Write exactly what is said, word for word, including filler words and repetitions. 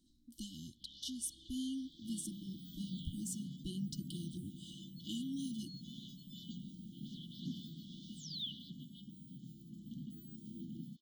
that just being visible, being present, being together, all of it